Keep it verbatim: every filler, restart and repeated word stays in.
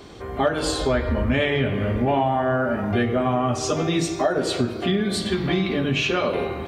Artists like Monet and Renoir and Degas, some of these artists refuse to be in a show.